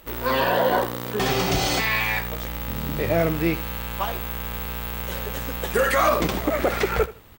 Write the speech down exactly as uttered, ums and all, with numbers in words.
Hey, Adam D. Hi. Here it goes!